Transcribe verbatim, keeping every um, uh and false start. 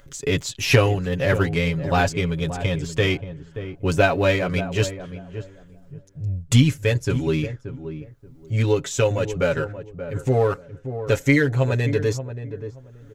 It's, it's shown in every game. The last game against Kansas State was that way. I mean, just defensively, you look so much better. And for the fear coming into this